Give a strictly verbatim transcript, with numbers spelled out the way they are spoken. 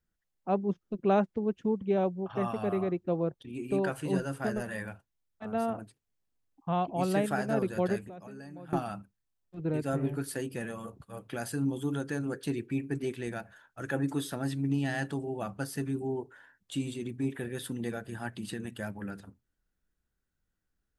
अब उसका क्लास तो वो छूट गया, अब वो कैसे करेगा हाँ, रिकवर। तो ये ये तो काफी ज्यादा उसमें फायदा मैं रहेगा। हाँ ना, समझ। हाँ इससे ऑनलाइन में फायदा ना हो जाता है रिकॉर्डेड कि क्लासेस ऑनलाइन, मौजूद हाँ। ये तो आप रहते हैं। बिल्कुल सही कह रहे हो, क्लासेस मौजूद रहते हैं तो बच्चे रिपीट पे देख लेगा। और कभी कुछ समझ में नहीं आया तो वो वापस से भी वो चीज रिपीट करके सुन लेगा कि हाँ टीचर ने क्या बोला था।